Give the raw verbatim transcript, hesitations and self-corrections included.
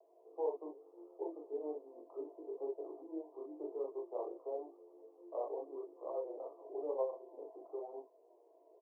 Foto, unter denen die künstliche Technologien, politischer, soziale Trends äh, und über die Frage nach unerwarteten Entwicklungen